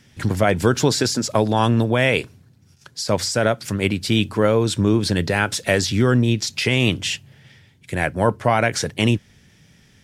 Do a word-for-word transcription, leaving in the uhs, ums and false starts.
You can provide virtual assistants along the way. Self-setup from A D T grows, moves, and adapts as your needs change. You can add more products at any